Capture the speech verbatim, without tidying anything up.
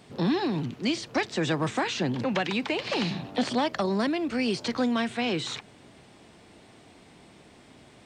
Mmm, these spritzers are refreshing. What are you thinking? It's like a lemon breeze tickling my face.